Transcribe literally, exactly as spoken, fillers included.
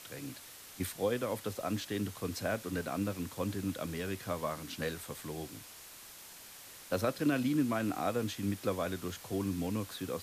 anstrengend. Die Freude auf das anstehende Konzert und den anderen Kontinent Amerika waren schnell verflogen. Das Adrenalin in meinen Adern schien mittlerweile durch Kohlenmonoxid aus